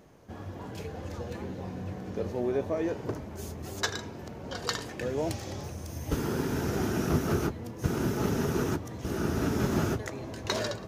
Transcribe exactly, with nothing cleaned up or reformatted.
Careful with the fire. There you go.